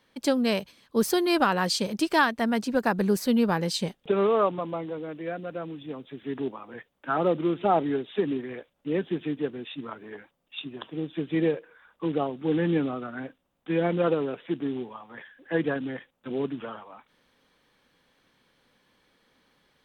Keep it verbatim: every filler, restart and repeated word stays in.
အကျုံနဲ့ဟိုဆွေးနွေးပါလားရှင်အဓိကတမန်ကြီးဘက်ကဘယ်လိုဆွေးနွေးပါလဲရှင်ကျွန်တော်တို့ကမှန်မှန်ကန်ကန်တရားမျှတမှုရှိအောင်စစ်ဆေးဖို့ပါပဲဒါကတော့သူတို့စပြီးတော့စစ်နေတဲ့ရဲစစ်ဆေးချက်ပဲရှိပါတယ်ရှိတယ်သူတို့စစ်ဆေးတဲ့ဥစ္စာကိုပုံလင်းမြင်လာတာနဲ့တရားမျှတတာစစ်ပေးဖို့ပါပဲအဲ့ဒီတိုင်းပဲသဘောတူထားတာပါ